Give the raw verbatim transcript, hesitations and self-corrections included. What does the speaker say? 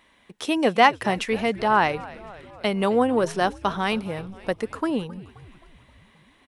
The king of that country had died, and no one was left behind him but the queen.